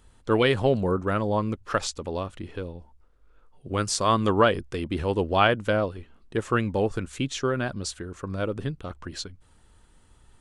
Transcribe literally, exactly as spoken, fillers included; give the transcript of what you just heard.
Their way homeward ran along the crest of a lofty hill, whence on the right they beheld a wide valley, differing both in feature and atmosphere from that of the Hintock precinct.